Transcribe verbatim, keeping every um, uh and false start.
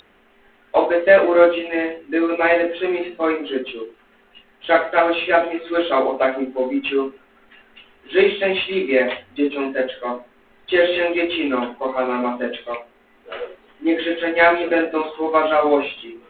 Oby te urodziny były najlepszymi w Twoim życiu. Wszak cały świat nie słyszał o takim powiciu. Żyj szczęśliwie, dzieciąteczko. Ciesz się dzieciną, kochana mateczko. Niech życzeniami będą słowa żałości.